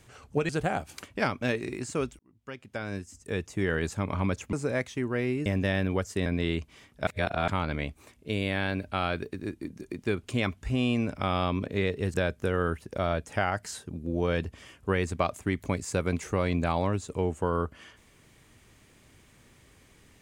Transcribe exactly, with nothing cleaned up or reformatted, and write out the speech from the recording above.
What does it have? Yeah, uh, so it's break it down into uh, two areas. How, how much was it actually raised, and then what's in the uh, economy. And uh, the, the, the campaign um, is that their uh, tax would raise about three point seven trillion dollars over